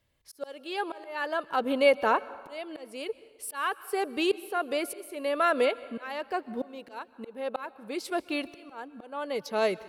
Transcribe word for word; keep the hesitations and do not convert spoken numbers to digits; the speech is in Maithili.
स्वर्गीय मलयालम अभिनेता प्रेम नजीर सात सए बीस सँ बेसी सिनेमामे नायकक भूमिका निभयबाक विश्व कीर्तिमान बनौने छथि।